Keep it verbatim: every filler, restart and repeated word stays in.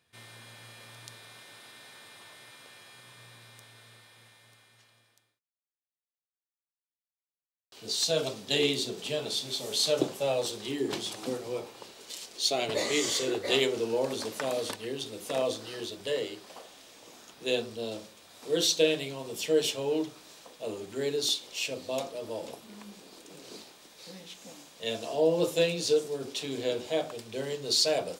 The seven days of Genesis are seven thousand years, according to what Simon Peter said, a day with the Lord is a thousand years, and a thousand years a day. Then uh, we're standing on the threshold of the greatest Shabbat of all. And all the things that were to have happened during the Sabbath